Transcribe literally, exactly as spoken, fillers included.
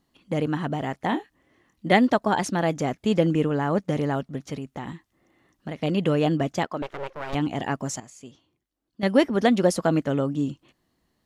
dari Mahabharata, dan tokoh Asmara Jati dan Biru Laut dari Laut Bercerita. Mereka ini doyan baca komik-komik wayang R A Kosasih. Nah, gue kebetulan juga suka mitologi.